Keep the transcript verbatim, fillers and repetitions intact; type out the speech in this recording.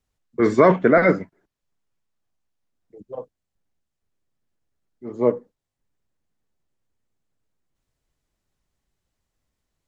بالظبط لازم. بالظبط. بالظبط.